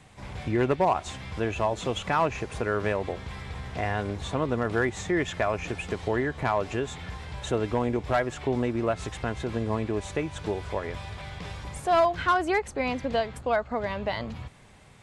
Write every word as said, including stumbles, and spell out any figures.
you're the boss. There's also scholarships that are available, and some of them are very serious scholarships to four-year colleges, so that going to a private school may be less expensive than going to a state school for you. So how has your experience with the Explorer program been?